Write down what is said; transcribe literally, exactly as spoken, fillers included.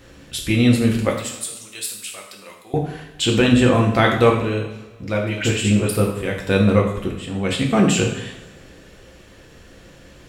z pieniędzmi w dwa tysiące dwudziestym czwartym roku. Czy będzie on tak dobry dla większości inwestorów jak ten rok, który się właśnie kończy?